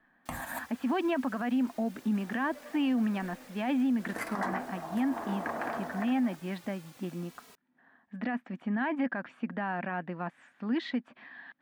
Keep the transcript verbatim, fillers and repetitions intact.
А сегодня поговорим об иммиграции. У меня на связи иммиграционный агент из Сиднея Надежда Зельник. Здравствуйте, Надя. Как всегда, рады вас слышать.